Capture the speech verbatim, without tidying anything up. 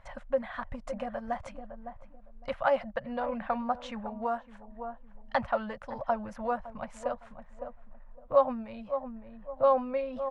have been happy together, Letty, if I had but known how much you were worth, and how little I was worth myself. Oh me, oh me,